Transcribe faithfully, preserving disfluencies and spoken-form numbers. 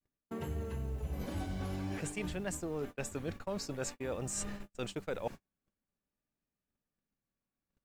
Christine, schön, dass du, dass du mitkommst und dass wir uns so ein Stück weit auch